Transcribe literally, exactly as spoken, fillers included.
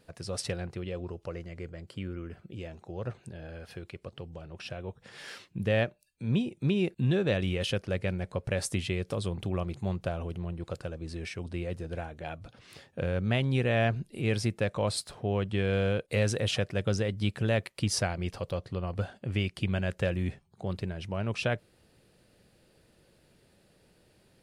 Hát ez azt jelenti, hogy Európa lényegében kiürül ilyenkor, főképp a top bajnokságok. De mi, mi növeli esetleg ennek a presztízsét azon túl, amit mondtál, hogy mondjuk a televíziós jogdíj egyre drágább? Mennyire érzitek azt, hogy ez esetleg az egyik legkiszámíthatatlanabb végkimenetelű kontinens bajnokság?